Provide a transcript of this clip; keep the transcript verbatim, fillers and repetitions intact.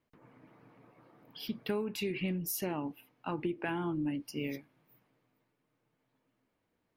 He told you himself, I'll be bound, my dear.